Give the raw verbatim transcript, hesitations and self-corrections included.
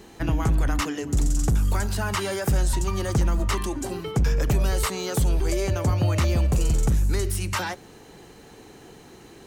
And I want to collect. Quanchandi, I fancy in a general Kutokum. A two men see us on way, and I want one year. Meti pie.